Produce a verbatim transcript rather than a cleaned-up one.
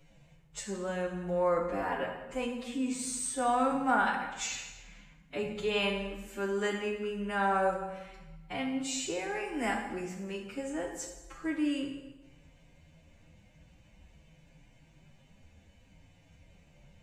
to learn more about it. Thank you so much again for letting me know and sharing that with me, because it's pretty